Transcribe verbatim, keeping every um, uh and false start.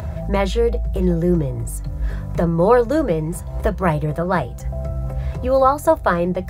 measured in lumens. The more lumens, the brighter the light. You will also find the